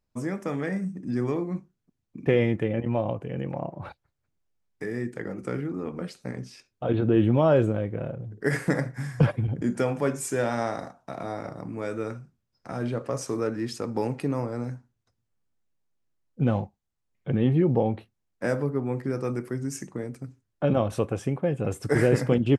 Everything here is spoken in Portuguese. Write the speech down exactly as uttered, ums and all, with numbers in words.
Igualzinho também, de logo? Tem, tem animal, tem animal. Eita, agora tu ajudou bastante. Ajudei demais, né, cara? Então pode ser a, a moeda. Ah, já passou da lista. Bom que não é, né? Não, eu nem vi o Bonk. É porque o bom que já tá depois dos cinquenta. Ah, não, só tá cinquenta. Se tu quiser expandir